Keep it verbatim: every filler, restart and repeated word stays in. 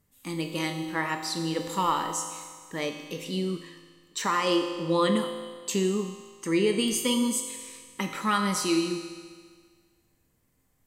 And again, perhaps you need a pause. But if you try one, two, three of these things, I promise you, you